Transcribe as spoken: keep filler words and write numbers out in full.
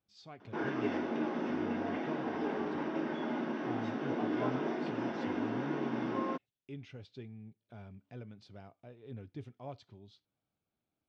Cyclopedia. Interesting um, elements about uh, you know different articles